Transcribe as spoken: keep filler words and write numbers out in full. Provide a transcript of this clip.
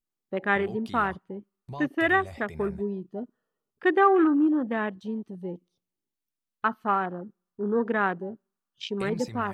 pe care din parte, pe fereastra colbuită, cădea o lumină de argint vechi. Afară, în ogradă și mai departe,